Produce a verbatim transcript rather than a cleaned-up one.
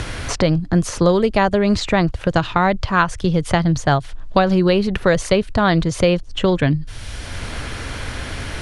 and slowly gathering strength for the hard task he had set himself, while he waited for a safe time to save the children.